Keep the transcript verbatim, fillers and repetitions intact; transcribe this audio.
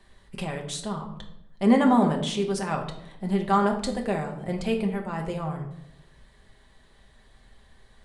The carriage stopped, and in a moment she was out and had gone up to the girl and taken her by the arm.